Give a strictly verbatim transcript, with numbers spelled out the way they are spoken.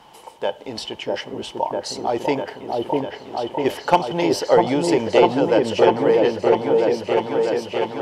that institutional response. I think, I think, I think if companies are using data that's generated